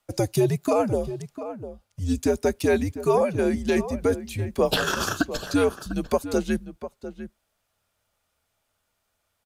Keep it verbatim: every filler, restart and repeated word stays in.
Attaqué à l'école. Il était attaqué à l'école. Il a été battu par un instituteur qui ne partageait